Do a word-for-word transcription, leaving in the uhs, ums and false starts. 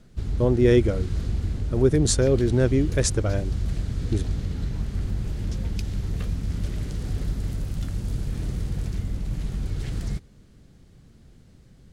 Don Diego, and with him sailed his nephew Esteban, whose